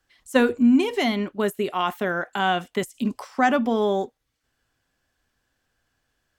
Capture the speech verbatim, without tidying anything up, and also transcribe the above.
So Niven was the author of this incredible